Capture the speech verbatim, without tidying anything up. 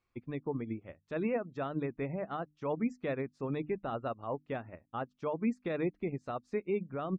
देखने को मिली है। चलिए अब जान लेते हैं आज चौबीस कैरेट सोने के ताजा भाव क्या है। आज चौबीस कैरेट के हिसाब से एक ग्राम